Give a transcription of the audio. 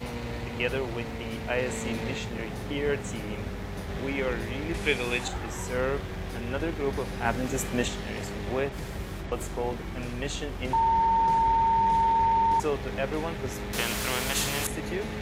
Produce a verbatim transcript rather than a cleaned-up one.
Together with the I S C Missionary Care team, we are really privileged to serve another group of Adventist missionaries with what's called a mission in. So to everyone who's been through a mission institute,